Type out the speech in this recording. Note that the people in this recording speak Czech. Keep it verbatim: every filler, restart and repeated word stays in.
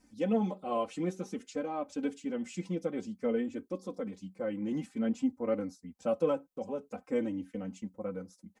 Jenom všimli jste si včera, předevčírem všichni tady říkali, že to, co tady říkají, není finanční poradenství. Přátelé, tohle také není finanční poradenství.